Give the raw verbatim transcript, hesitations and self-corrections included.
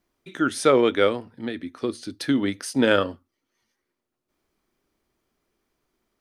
Week or so ago, it may be close to two weeks now.